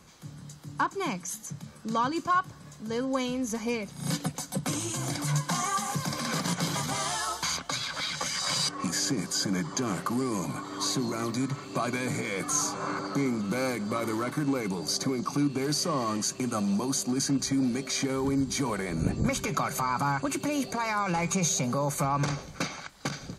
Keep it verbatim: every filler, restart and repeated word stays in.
Up next, Lollipop, Lil Wayne's a hit. He sits in a dark room, surrounded by the hits, being begged by the record labels to include their songs in the most listened to mix show in Jordan. Mister Godfather, would you please play our latest single from